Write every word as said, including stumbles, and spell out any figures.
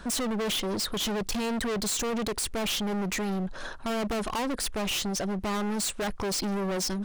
Unanswered wishes, which have attained to a distorted expression in the dream, are above all expressions of a boundless, reckless egoism.